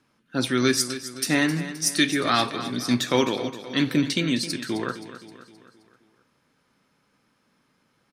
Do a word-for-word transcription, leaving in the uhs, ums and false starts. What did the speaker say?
has released ten studio albums in total and continues to tour.